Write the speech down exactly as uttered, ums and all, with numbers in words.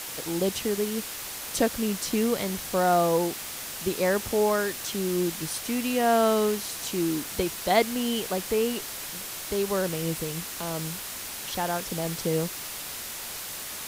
literally took me to and fro the airport to the studios to they fed me like they they were amazing. Um shout out to them too.